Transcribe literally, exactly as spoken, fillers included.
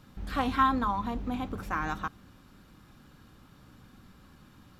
ใครห้ามน้องให้ไม่ให้ปรึกษาเหรอคะ